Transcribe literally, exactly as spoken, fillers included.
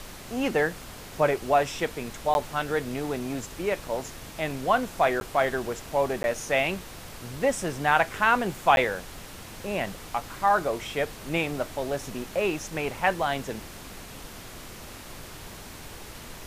either, but it was shipping twelve hundred new and used vehicles, and one firefighter was quoted as saying, "This is not a common fire." And a cargo ship named the Felicity Ace made headlines in